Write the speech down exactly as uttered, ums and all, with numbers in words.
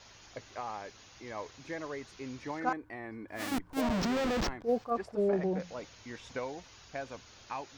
uh, you know, generates enjoyment and, and quality of time. Just the fact that, like, your stove has a out